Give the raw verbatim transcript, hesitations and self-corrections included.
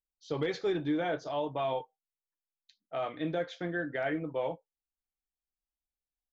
So basically to do that, it's all about um, index finger guiding the bow.